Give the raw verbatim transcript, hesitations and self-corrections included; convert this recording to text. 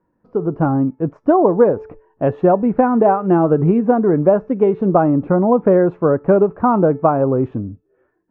Most of the time, it's still a risk, as Shelby found out now that he's under investigation by Internal Affairs for a code of conduct violation.